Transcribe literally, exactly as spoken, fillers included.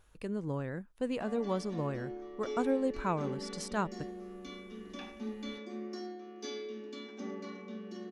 and the lawyer, for the other was a lawyer, were utterly powerless to stop the